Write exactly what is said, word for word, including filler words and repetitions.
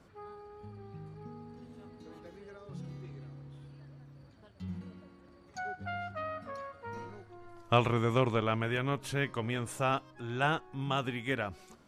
treinta mil grados centígrados. Alrededor de la medianoche comienza la madriguera.